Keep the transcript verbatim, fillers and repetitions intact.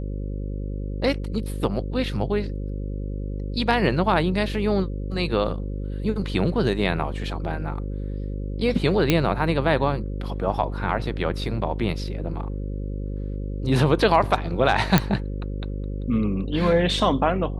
哎，你怎么为什么会？一般人的话应该是用那个用苹果的电脑去上班呢，因为苹果的电脑它那个外观比较好看，而且比较轻薄便携的嘛。你怎么正好反过来？嗯，因为上班的话，